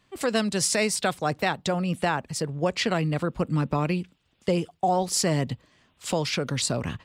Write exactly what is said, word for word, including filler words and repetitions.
For them to say stuff like that, don't eat that. I said, what should I never put in my body? They all said full sugar soda.